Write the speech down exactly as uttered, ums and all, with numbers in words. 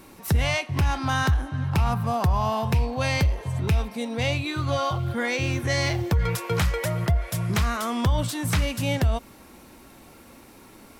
Take my mind off of all the ways love can make you go crazy. My emotions taking over.